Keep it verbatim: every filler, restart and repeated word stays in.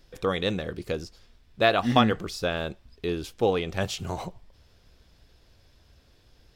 throwing it in there, because that one hundred percent mm-hmm. is fully intentional.